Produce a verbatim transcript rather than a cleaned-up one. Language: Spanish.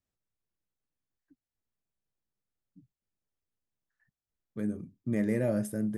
Bueno, me alegra bastante